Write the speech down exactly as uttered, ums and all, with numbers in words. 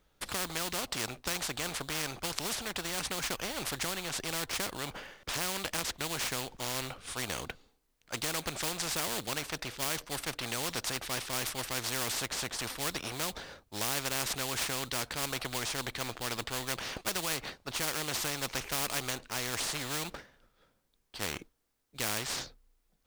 card mailed out to you, and thanks again for being both a listener to the Ask Noah Show and for joining us in our chat room, pound Ask Noah Show on Freenode. Again, open phones this hour, one eight five five, four five zero, N O A H, that's eight five five, four five zero, six six two four. The email, live at ask noah show dot com. Make your voice heard, become a part of the program. By the way, the chat room is saying that they thought I meant I R C room. Okay, guys,